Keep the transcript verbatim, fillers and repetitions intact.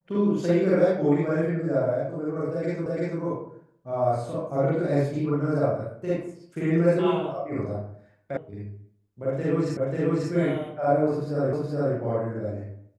तो सही कर रहा है, कोडिंग वाले फील्ड में जा रहा है, तो मेरे को लगता है कि तुम देखो तुमको अगर तो एसडी बनना चाहता है तो फील्ड में तो नहीं होता, बट तेरे को बट तेरे को जिस पे आ रहा है वो सबसे सबसे ज़्यादा इम्पोर्टेंट है।